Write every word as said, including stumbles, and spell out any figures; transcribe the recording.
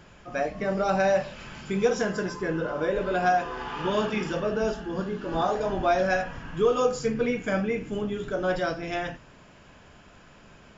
Back camera है, finger sensor इसके अंदर अवेलेबल है। बहुत ही ज़बरदस्त, बहुत ही कमाल का मोबाइल है। जो लोग सिंपली फैमिली फ़ोन यूज़ करना चाहते हैं